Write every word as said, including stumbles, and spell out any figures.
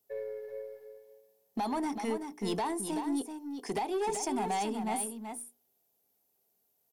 まもなくにばん線に下り列車が参ります。